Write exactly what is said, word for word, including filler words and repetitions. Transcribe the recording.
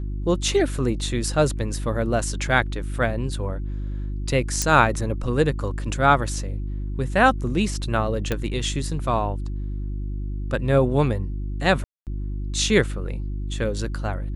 will cheerfully choose husbands for her less attractive friends or take sides in a political controversy without the least knowledge of the issues involved. But no woman ever cheerfully chose a cleric.